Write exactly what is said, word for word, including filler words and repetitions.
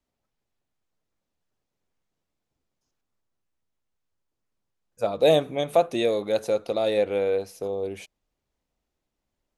Esatto, eh, ma infatti io grazie ad Outlier eh, sto riuscendo.